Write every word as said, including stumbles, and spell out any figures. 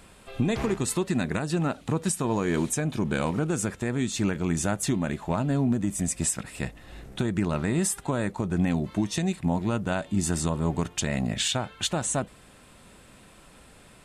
Nekoliko stotina građana protestovalo je u centru Beograda zahtevajući legalizaciju marihuane u medicinske svrhe. To je bila vest koja je kod neupućenih mogla da izazove ogorčenje. Ša, šta sad?